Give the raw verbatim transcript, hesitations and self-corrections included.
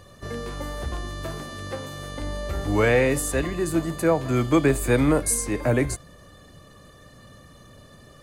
Ouais, salut les auditeurs de Bob F M, c'est Alex.